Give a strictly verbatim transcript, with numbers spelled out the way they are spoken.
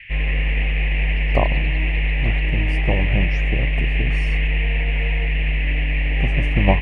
Dann, nachdem Stonehenge fertig ist. Das heißt, wir machen